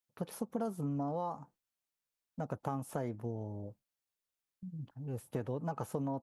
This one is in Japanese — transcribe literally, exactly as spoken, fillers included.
トキソプラズマは、なんか単細胞ですけど、なんかその